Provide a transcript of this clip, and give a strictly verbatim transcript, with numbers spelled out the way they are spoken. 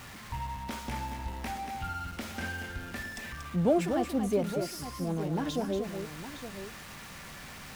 Bonjour à toutes et à tous, mon nom est Marjorie.